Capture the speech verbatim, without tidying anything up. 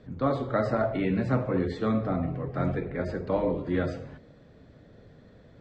en toda su casa y en esa proyección tan importante que hace todos los días